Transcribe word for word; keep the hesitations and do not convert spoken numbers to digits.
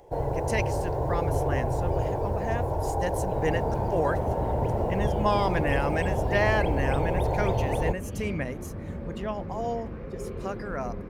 can take us to the promised land. So on behalf of Stetson Bennett the fourth, and his mom and them, and his dad and them, and his coaches, and his teammates, would y'all all just pucker up